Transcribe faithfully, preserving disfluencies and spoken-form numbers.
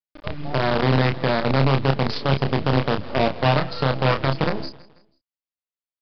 Uh, we make uh, a number of different specialty chemical uh, products uh, for our customers.